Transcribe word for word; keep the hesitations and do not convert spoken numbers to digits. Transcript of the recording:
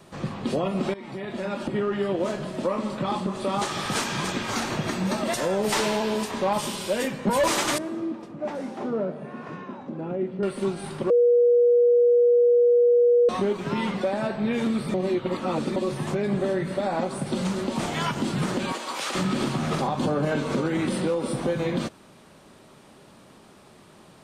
One big hit, and a pirouette from Coppertop. Oh, stop. They've broken Nitrous. Nitrous is through. Could be bad news. Only if it's not able to spin very fast. Copperhead three still spinning.